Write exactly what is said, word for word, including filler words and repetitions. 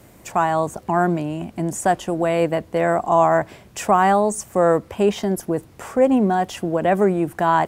trials army in such a way that there are trials for patients with pretty much whatever you've got